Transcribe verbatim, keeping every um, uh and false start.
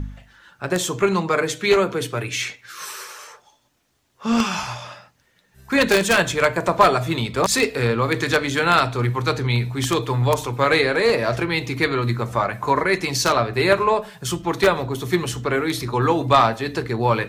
Adesso prendo un bel respiro e poi sparisci. Qui Antonio Cianci, Raccattapalla finito. Se eh, lo avete già visionato, riportatemi qui sotto un vostro parere, altrimenti che ve lo dico a fare? Correte in sala a vederlo e supportiamo questo film supereroistico low budget che vuole